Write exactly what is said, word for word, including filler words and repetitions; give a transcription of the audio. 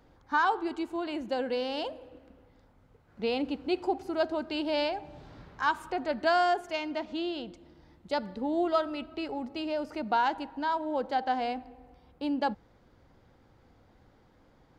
How beautiful is the rain, rain कितनी खूबसूरत होती है। After the dust and the heat, जब धूल और मिट्टी उड़ती है उसके बाद कितना वो हो जाता है। In the